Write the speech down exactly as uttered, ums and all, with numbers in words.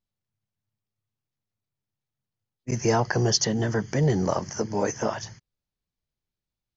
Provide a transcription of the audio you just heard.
Maybe the alchemist had never been in love, the boy thought.